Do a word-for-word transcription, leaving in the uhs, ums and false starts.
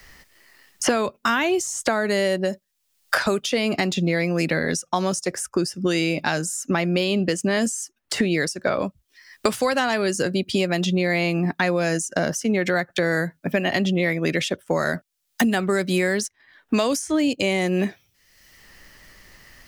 So I started coaching engineering leaders almost exclusively as my main business two years ago. Before that, I was a V P of engineering. I was a senior director. I've been in engineering leadership for a number of years, mostly in